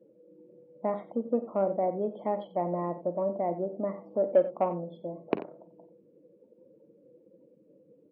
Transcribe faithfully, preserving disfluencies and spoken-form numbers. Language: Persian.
وقتی که کاربری کفش و نردبان در یک محصول ادغام میشه